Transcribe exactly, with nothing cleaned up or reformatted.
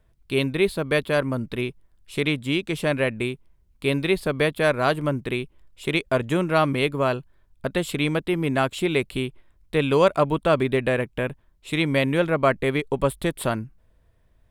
ਕੇਂਦਰੀ ਸੱਭਿਆਚਾਰ ਮੰਤਰੀ ਸ਼੍ਰੀ ਜੀ. ਕਿਸ਼ਨ ਰੈੱਡੀ, ਕੇਂਦਰੀ ਸੱਭਿਆਚਾਰ ਰਾਜ ਮੰਤਰੀ ਸ਼੍ਰੀ ਅਰਜੁਨ ਰਾਮ ਮੇਘਵਾਲ ਅਤੇ ਸ਼੍ਰੀਮਤੀ ਮੀਨਾਕਸ਼ੀ ਲੇਖੀ ਤੇ ਲੋਅਰ ਅਬੂ ਧਾਬੀ ਦੇ ਡਾਇਰੈਕਟਰ ਸ਼੍ਰੀ ਮੈਨੂਅਲ ਰਬਾਟੇ ਵੀ ਉਪਸਥਿਤ ਸਨ।